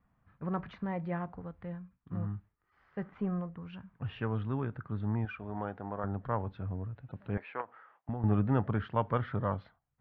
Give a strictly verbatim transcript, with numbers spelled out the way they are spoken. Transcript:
вона починає дякувати. Ну, mm. Це цінно дуже. А ще важливо, я так розумію, що ви маєте моральне право це говорити. Тобто, якщо, умовно, людина прийшла перший раз,